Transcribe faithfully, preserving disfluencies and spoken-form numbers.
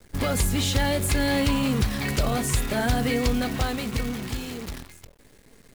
посвящается им, кто оставил на память других.